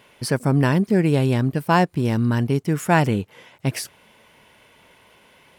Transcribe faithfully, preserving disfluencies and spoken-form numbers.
are from nine thirty a.m. to five p.m. Monday through Friday. Ex-